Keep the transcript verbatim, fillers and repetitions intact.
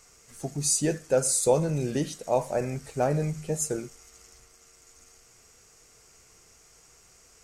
Fokussiert das Sonnenlicht auf einen kleinen Kessel.